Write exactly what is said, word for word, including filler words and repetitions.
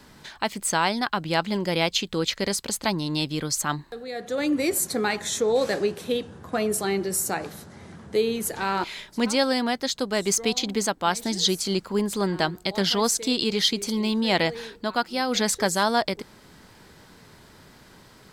официально объявлен горячей точкой распространения вируса. Мы делаем это, чтобы обеспечить безопасность жителей Квинсленда. Это жесткие и решительные меры, но, как я уже сказала, это